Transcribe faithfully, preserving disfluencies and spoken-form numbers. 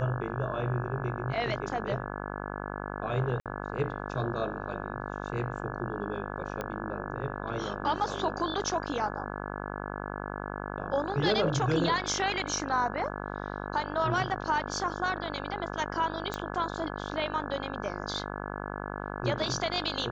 belli ailelerin dediğini evet tabi. Aynı işte hep Çandarlı Halil, işte hep Sokullu Mehmet Paşa bilmem ne hep aynı. Ama insanlar. Sokullu çok iyi adam. Ya, onun bilemem, dönemi çok dönem... iyi. Yani şöyle düşün abi. Hani normalde Hı. padişahlar döneminde mesela Kanuni Sultan Süleyman dönemi denir. Hı. Ya da işte ne bileyim